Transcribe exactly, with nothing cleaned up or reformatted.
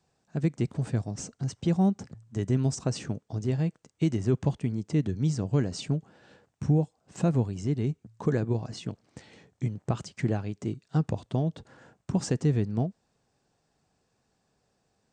avec des conférences inspirantes, des démonstrations en direct et des opportunités de mise en relation pour favoriser les collaborations. Une particularité importante pour cet événement